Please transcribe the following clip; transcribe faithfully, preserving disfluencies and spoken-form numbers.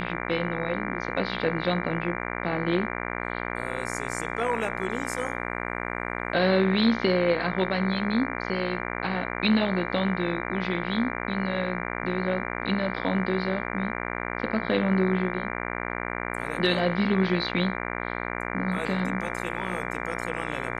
du Père Noël. Je ne sais pas si tu as déjà entendu parler. Euh, c'est pas en Laponie, ça? Euh, oui, c'est à Rovaniemi. C'est à une heure de temps de où je vis. Une heure, deux heures, une heure trente, deux heures, oui. C'est pas très loin de où je vis. Ah, de la ville où je suis. Donc, ah, euh... t'es pas très loin, t'es pas très loin de la Laponie.